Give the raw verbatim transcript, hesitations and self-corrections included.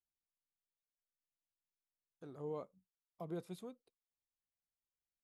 اللي هو ابيض في اسود.